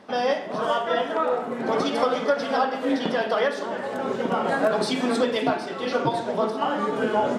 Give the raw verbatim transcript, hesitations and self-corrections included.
Je rappelle, au titre du Code général des collectivités territoriales, donc si vous ne souhaitez pas accepter, je pense qu'on votera.